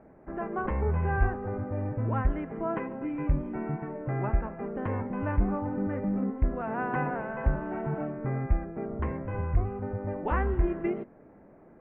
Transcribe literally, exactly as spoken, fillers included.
Mafuta waliposti wakakuta na mlango umefungwa, walibisha